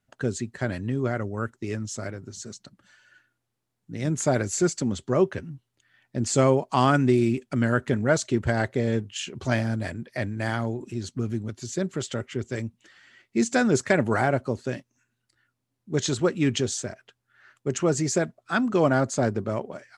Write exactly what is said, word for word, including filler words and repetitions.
because he kind of knew how to work the inside of the system. The inside of the system was broken. And so on the American Rescue Package plan, and, and now he's moving with this infrastructure thing, he's done this kind of radical thing, which is what you just said, which was he said, I'm going outside the Beltway.